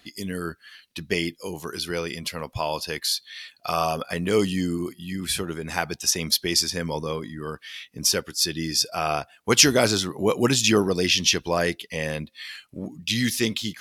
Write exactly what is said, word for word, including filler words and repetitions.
the inner debate over Israeli internal politics. Um, I know you you sort of inhabit the same space as him, although you're in separate cities. Uh, what's your guys' what, what is your relationship like, and do you think he